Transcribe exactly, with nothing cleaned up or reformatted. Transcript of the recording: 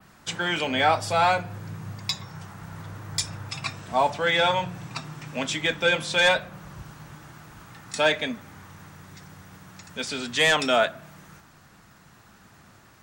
Screws on the outside, all three of them. Once you get them set, taking, this is a jam nut.